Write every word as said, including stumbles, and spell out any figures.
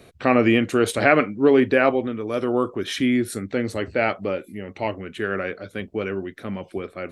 kind of the interest. I haven't really dabbled into leather work with sheaths and things like that, but, you know, talking with Jared, I, I think whatever we come up with, I'd